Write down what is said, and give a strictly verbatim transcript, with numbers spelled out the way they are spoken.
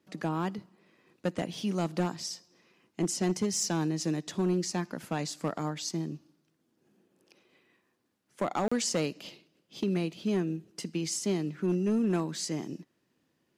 God, but that he loved us and sent his Son as an atoning sacrifice for our sin. For our sake, he made him to be sin who knew no sin,